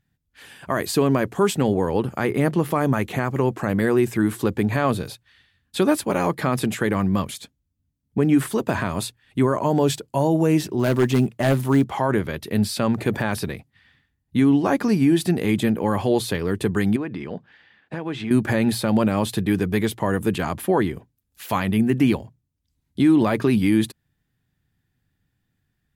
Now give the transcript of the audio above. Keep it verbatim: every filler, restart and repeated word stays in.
All right, so in my personal world, I amplify my capital primarily through flipping houses. So that's what I'll concentrate on most. When you flip a house, you are almost always leveraging every part of it in some capacity. You likely used an agent or a wholesaler to bring you a deal. That was you paying someone else to do the biggest part of the job for you, finding the deal. You likely used